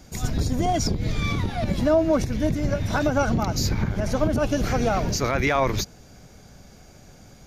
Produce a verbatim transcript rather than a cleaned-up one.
سداس شنو هو المشكل؟ بديت تحمل أغماس، يعني سوغ مش راكي الخضياور. صغار دياور.